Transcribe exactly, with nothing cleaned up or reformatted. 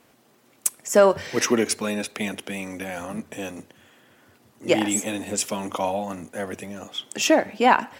So, which would explain his pants being down and yes. meeting and his phone call and everything else. Sure, yeah.